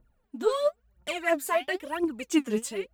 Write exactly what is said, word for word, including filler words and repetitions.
धुर, एहि वेबसाइटक रङ्ग विचित्र छैक।